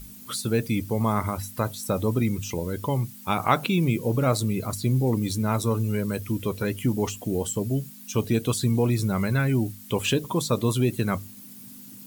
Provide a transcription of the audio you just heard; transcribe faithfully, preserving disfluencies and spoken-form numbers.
Svätý pomáha stať sa dobrým človekom? A akými obrazmi a symbolmi znázorňujeme túto tretiu božskú osobu? Čo tieto symboly znamenajú? To všetko sa dozviete na